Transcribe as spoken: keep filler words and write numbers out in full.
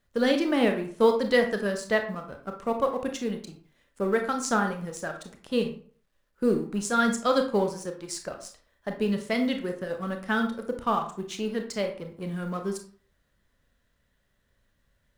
The Lady Mary thought the death of her stepmother a proper opportunity for reconciling herself to the king, who, besides other causes of disgust, had been offended with her on account of the part which she had taken in her mother's